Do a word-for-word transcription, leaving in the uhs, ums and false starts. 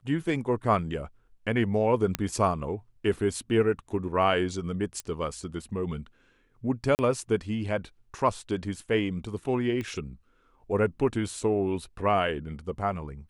Do you think Orcagna, any more than Pisano, if his spirit could rise in the midst of us at this moment, would tell us that he had trusted his fame to the foliation, or had put his soul's pride into the panelling?